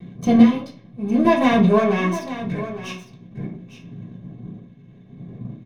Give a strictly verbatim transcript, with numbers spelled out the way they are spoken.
Tonight, you have had your last perch.